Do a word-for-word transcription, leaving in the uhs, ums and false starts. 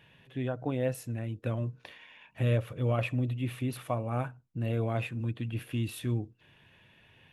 tu já conhece, né? Então, é, eu acho muito difícil falar, né? Eu acho muito difícil